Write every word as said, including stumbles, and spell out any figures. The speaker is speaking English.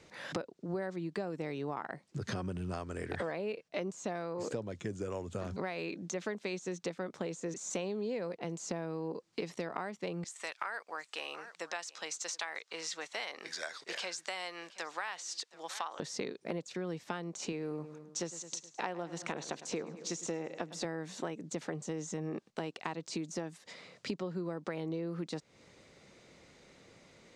But wherever you go, there you are. The common denominator. Right? And so... I tell my kids that all the time. Right. Different faces, different places, same you. And so if there are things that aren't working, aren't the best working. place to start is within. Exactly. Because yeah. then because the rest then the will rest. follow suit. And it's really fun to just... just I love this kind of stuff too. Just to observe like differences in like attitudes of people who are brand new, who just...